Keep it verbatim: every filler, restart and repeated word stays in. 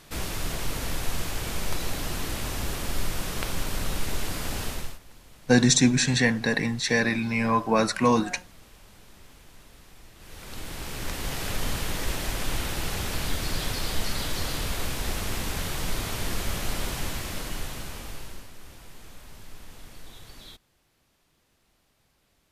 The distribution center in Sherrill, New York was closed.